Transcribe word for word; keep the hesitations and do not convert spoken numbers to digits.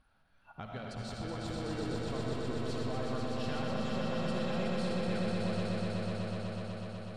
I've got some sports for you. We'll talk a little bit of Survivor Challenge on Wednesday night.